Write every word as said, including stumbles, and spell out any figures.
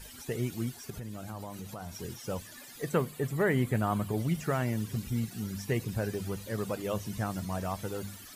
six to eight weeks, depending on how long the class is. So it's a it's very economical. We try and compete and stay competitive with everybody else in town that might offer those